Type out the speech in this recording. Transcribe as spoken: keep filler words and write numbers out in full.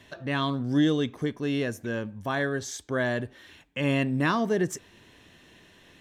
down really quickly as the virus spread. And now that it's